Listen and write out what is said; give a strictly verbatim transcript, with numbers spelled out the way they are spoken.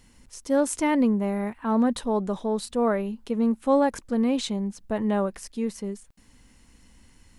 Still standing there, Alma told the whole story, giving full explanations but no excuses.